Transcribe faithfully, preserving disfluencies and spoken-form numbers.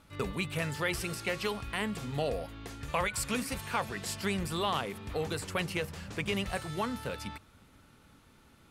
the weekend's racing schedule and more. Our exclusive coverage streams live August twentieth, beginning at one thirty p m